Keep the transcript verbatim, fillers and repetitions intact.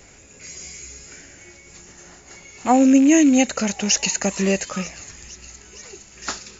а у меня нет картошки с котлеткой.